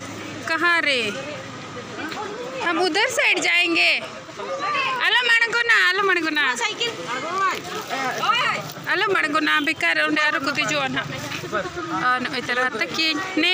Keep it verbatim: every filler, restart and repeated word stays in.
कहाँ रे? हम उधर साइड जाएंगे। अला मणगोना अला मणगोना अला मणगोना बेकार उन्हें आरो कुछ जो ना न इतना तक कि